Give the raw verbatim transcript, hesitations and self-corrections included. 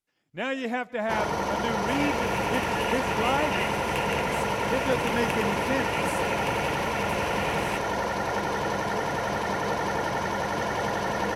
Now you have to have a new reason. It's, it's driving. It doesn't make any sense.